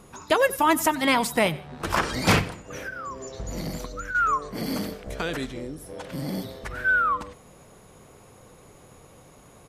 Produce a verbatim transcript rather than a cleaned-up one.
Go and find something else then. Cabbages.